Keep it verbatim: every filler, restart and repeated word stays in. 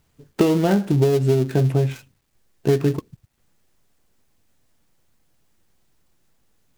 Tomate ou base euh, crème fraîche? T'avais pris quoi?